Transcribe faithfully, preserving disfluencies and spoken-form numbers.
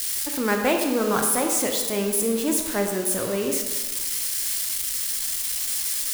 My baby will not say such things, in his presence at least.